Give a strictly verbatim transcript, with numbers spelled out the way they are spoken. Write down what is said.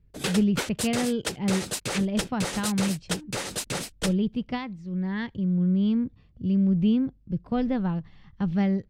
ולהסתכל על, על, על איפה אתה עומד שם. פוליטיקה, תזונה, אימונים, לימודים, בכל דבר. אבל